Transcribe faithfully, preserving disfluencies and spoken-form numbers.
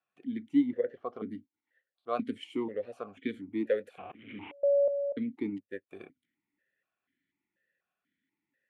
اللي بتيجي في وقت الفترة دي، لو أنت في الشغل لو حصل مشكلة في البيت أو أنت في البيت ممكن ت- ت-